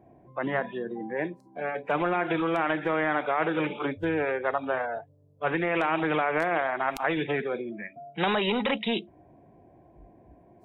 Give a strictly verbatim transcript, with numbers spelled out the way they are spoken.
பணியாற்றி வருகின்றேன். தமிழ்நாட்டில் உள்ள அனைத்து வகையான காடுகள் குறித்து கடந்த பதினேழு ஆண்டுகளாக நான் ஆய்வு செய்து வருகின்றேன். நம்ம இன்றைக்கு